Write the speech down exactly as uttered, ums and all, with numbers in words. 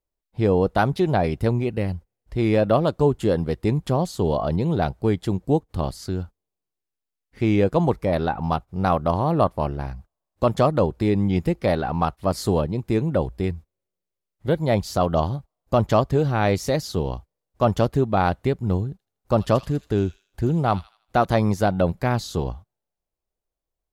Hiểu tám chữ này theo nghĩa đen, thì đó là câu chuyện về tiếng chó sủa ở những làng quê Trung Quốc thuở xưa. Khi có một kẻ lạ mặt nào đó lọt vào làng, con chó đầu tiên nhìn thấy kẻ lạ mặt và sủa những tiếng đầu tiên. Rất nhanh sau đó, con chó thứ hai sẽ sủa, con chó thứ ba tiếp nối, con chó thứ tư, thứ năm tạo thành dàn đồng ca sủa.